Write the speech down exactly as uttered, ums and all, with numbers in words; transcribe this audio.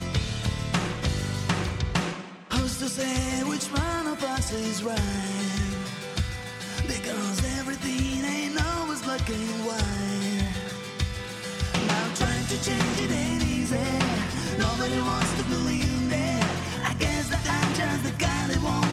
Who's to say which one of us is right? Because everything ain't always black and white. Now trying to change it ain't easy. Nobody wants to believe me. I guess that I'm just the guy that won't